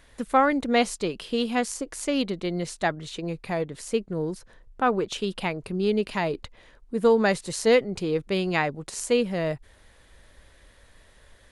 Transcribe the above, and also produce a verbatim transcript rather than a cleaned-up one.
The foreign domestic, he has succeeded in establishing a code of signals by which he can communicate, with almost a certainty of being able to see her.